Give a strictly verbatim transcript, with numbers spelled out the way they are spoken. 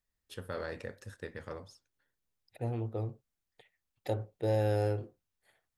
تشوفها بعد كده بتختفي خلاص. فاهمك اه. طب آه،